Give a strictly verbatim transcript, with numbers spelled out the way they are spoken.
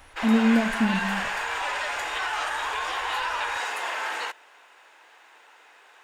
I knew nothing about it.